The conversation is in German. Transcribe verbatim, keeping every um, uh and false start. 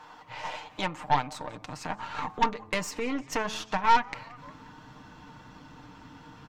ihrem Freund so etwas. Ja. Und es fehlt sehr stark